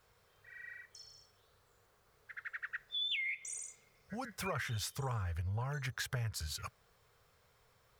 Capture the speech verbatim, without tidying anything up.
Wood thrushes thrive in large expanses of